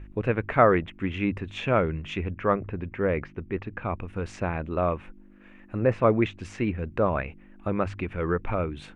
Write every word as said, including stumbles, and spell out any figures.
Whatever courage Brigitte had shown, she had drunk to the dregs the bitter cup of her sad love. Unless I wished to see her die, I must give her repose.